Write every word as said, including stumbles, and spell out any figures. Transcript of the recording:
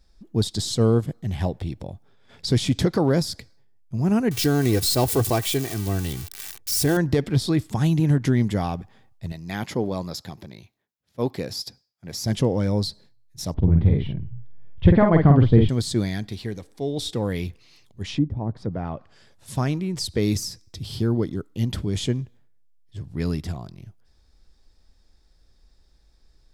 was to serve and help people. So she took a risk and went on a journey of self-reflection and learning, serendipitously finding her dream job in a natural wellness company focused on essential oils and supplementation. Check out my conversation with Sue-Ann to hear the full story, where she talks about finding space to hear what your intuition is really telling you.